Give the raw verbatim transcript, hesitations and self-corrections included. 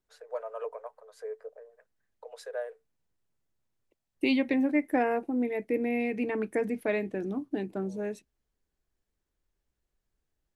sé, bueno, no lo conozco, no sé eh, cómo será él. Sí, yo pienso que cada familia tiene dinámicas diferentes, ¿no? Mm, Entonces,